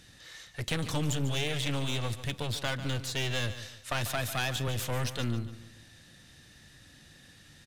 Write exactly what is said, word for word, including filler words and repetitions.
It kind of comes in waves, you know. You have people starting at, say, the five five fives away first, and